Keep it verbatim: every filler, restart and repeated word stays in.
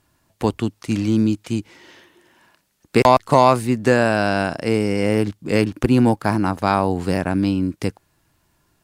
po' tutti i limiti. Però il Covid è il, è il primo carnaval veramente